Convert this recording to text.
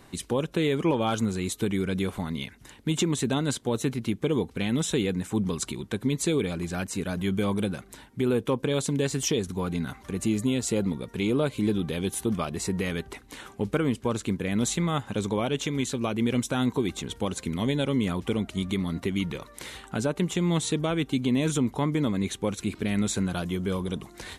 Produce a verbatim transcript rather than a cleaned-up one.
I sporta je vrlo važna za istoriju radiofonije. Mi ćemo se danas podsjetiti prvog prenosa jedne fudbalske utakmice u realizaciji Radio Beograda. Bilo je to pre osamdeset šest godina, preciznije sedmog aprila hiljadu devetsto dvadeset devete. O prvim sportskim prenosima razgovarat ćemo i sa Vladimirom Stankovićem, sportskim novinarom i autorom knjige Montevideo. A zatim ćemo se baviti genezom kombinovanih sportskih prenosa na Radio Beogradu.